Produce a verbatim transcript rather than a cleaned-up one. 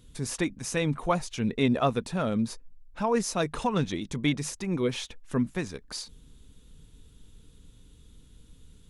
To state the same question in other terms, how is psychology to be distinguished from physics?